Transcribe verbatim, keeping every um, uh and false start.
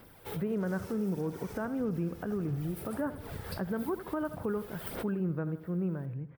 ואם אנחנו נמרוד, אותם יהודים עלולים להיפגע. אז למרות כל הקולות השקולים והמתונים האלה,